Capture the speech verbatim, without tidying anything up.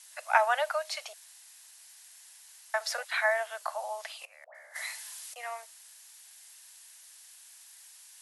I want to go to the... I'm so tired of the cold here. You know...